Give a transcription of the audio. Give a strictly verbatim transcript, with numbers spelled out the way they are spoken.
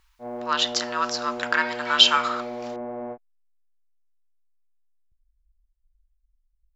Положительные отзывы о программе на ножах.